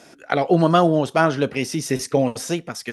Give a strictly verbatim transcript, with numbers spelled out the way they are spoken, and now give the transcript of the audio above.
Alors, au moment où on se parle, je le précise, c'est ce qu'on sait parce que